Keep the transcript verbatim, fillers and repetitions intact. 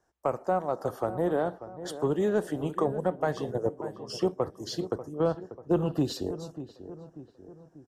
Per tant, la tafanera es podria definir com una pàgina de promoció participativa de notícies.